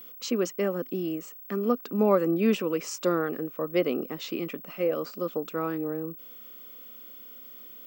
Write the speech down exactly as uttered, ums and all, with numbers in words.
She was ill at ease, and looked more than usually stern and forbidding as she entered the Hales' little drawing-room.